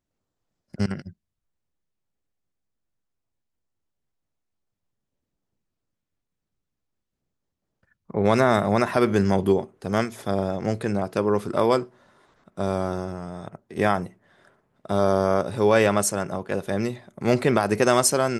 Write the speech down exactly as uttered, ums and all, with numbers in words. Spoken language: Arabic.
مم. وانا وانا حابب الموضوع تمام، فممكن نعتبره في الاول آه يعني آه هواية مثلا او كده، فاهمني؟ ممكن بعد كده مثلا